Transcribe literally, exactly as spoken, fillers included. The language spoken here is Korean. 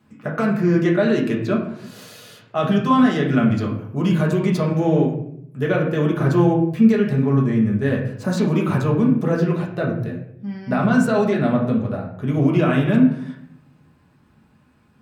약간 그게 깔려 있겠죠. 아, 그리고 또 하나 이야기를 남기죠. 우리 가족이 전부, 내가 그때 우리 가족 핑계를 댄 걸로 돼 있는데 사실 우리 가족은 브라질로 갔다 그때. 음. 나만 사우디에 남았던 거다. 그리고 우리 아이는